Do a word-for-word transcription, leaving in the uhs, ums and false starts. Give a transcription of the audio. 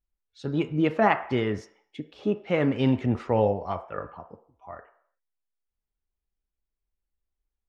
So the, the effect is to keep him in control of the Republican Party.